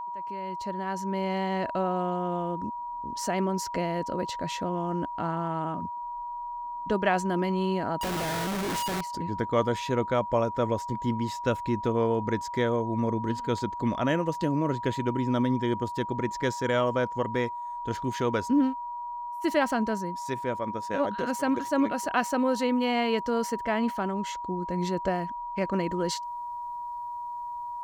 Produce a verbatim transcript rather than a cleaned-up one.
Také Černá zmije, uh, Simon's Cat, Ovečka Šon a Dobrá znamení a tak dále. Takže taková ta široká paleta vlastně té výstavky toho britského humoru, britského sitcomu. A nejenom vlastně humor, říkáš i Dobrý znamení, takže prostě jako britské seriálové tvorby trošku všeobecně. Mm-hmm. Sci-fi a fantasy. Sci-fi a fantasy. No, a, sam, sam, a samozřejmě je to setkání fanoušků, takže to je jako nejdůležitější.